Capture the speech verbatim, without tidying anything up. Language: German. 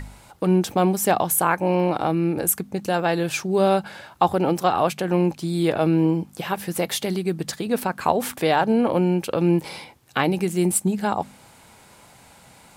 Und man muss ja auch sagen, ähm, es gibt mittlerweile Schuhe, auch in unserer Ausstellung, die ähm, ja für sechsstellige Beträge verkauft werden. Und ähm, einige sehen Sneaker auch